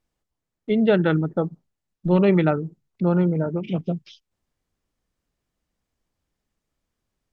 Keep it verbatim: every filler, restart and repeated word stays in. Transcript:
In general मतलब दोनों ही मिला दो, दोनों ही मिला दो मतलब।